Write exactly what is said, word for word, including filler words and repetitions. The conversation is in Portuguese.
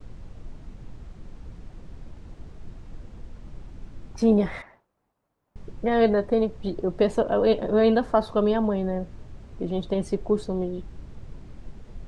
Tinha. Eu ainda tenho, que pedir- eu penso, eu eu ainda faço com a minha mãe, né? A gente tem esse costume